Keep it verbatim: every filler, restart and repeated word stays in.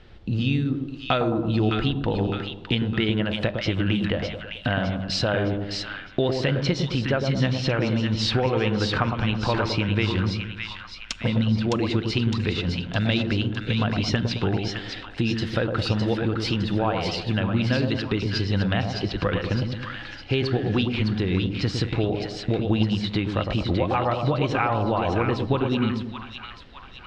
you owe your people in being an effective leader. Um, so authenticity doesn't necessarily mean swallowing the company policy and vision. It means what is your team's vision, and maybe it might be sensible for you to focus on what your team's why is. You know, we know this business is in a mess, it's broken. Here's what we can do to support what we need to do for our people. What, our, what is our why? What is what do we need?